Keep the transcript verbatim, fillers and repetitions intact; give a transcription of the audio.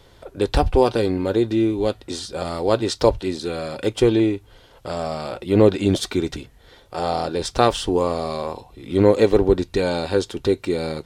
The tapped water in Maridi, what is uh, what is stopped is uh, actually, uh, you know, the insecurity. Uh, the staffs were, you know, everybody uh, has to take uh,